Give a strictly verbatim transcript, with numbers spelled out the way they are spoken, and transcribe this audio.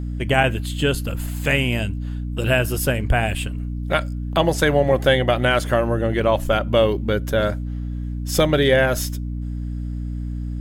the guy that's just a fan that has the same passion. I, I'm going to say one more thing about NASCAR, and we're going to get off that boat. But uh, somebody asked